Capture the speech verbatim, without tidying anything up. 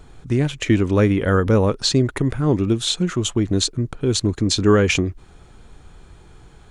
The attitude of Lady Arabella seemed compounded of social sweetness and personal consideration.